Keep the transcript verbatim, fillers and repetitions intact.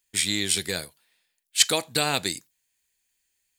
years ago. Scott Darby.